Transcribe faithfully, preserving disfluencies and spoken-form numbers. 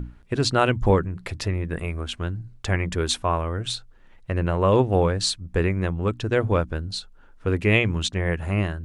"It is not important," continued the Englishman, turning to his followers, and in a low voice bidding them look to their weapons, for the game was near at hand.